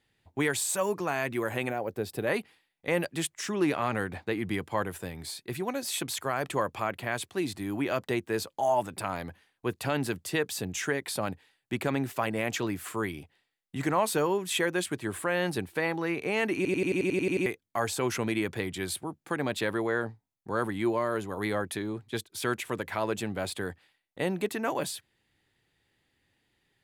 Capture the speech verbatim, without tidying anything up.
We are so glad you are hanging out with us today and just truly honored that you'd be a part of things. If you want to subscribe to our podcast, please do. We update this all the time with tons of tips and tricks on becoming financially free. You can also share this with your friends and family and our social media pages. We're pretty much everywhere. Wherever you are is where we are too. Just search for The College Investor and get to know us.